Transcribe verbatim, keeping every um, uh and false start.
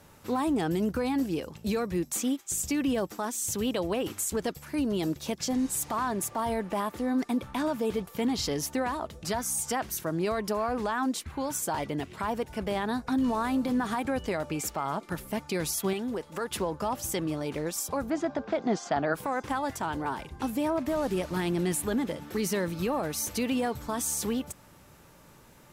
Langham in Grandview. Your boutique Studio Plus suite awaits with a premium kitchen, spa-inspired bathroom, and elevated finishes throughout. Just steps from your door, lounge poolside in a private cabana, unwind in the hydrotherapy spa, perfect your swing with virtual golf simulators, or visit the fitness center for a Peloton ride. Availability at Langham is limited. Reserve your Studio Plus suite